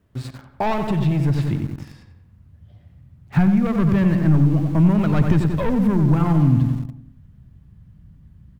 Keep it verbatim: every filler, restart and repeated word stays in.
onto Jesus' feet. Have you ever been in a, a moment like this, overwhelmed